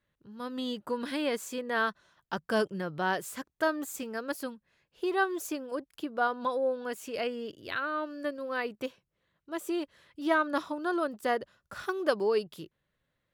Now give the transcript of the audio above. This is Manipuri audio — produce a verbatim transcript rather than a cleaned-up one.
ꯃꯃꯤ ꯀꯨꯝꯍꯩ ꯑꯁꯤꯅ ꯑꯀꯛꯅꯕ ꯁꯛꯇꯝꯁꯤꯡ ꯑꯃꯁꯨꯡ ꯍꯤꯔꯝꯁꯤꯡ ꯎꯠꯈꯤꯕ ꯃꯑꯣꯡ ꯑꯁꯤ ꯑꯩ ꯌꯥꯝꯅ ꯅꯨꯡꯉꯥꯏꯇꯦ꯫ ꯃꯁꯤ ꯌꯥꯝꯅ ꯍꯧꯅꯂꯣꯟꯆꯠ ꯈꯪꯗꯕ ꯑꯣꯏꯈꯤ꯫